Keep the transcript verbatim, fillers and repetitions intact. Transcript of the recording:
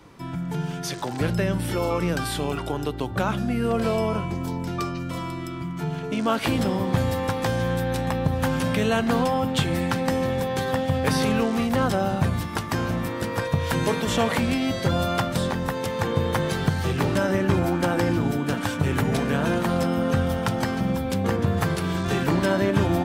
Se convierte en flor y en sol cuando tocas mi dolor. Imagino que la noche es iluminada por tus ojitos de luna, de luna, de luna, de luna, de luna, de luna.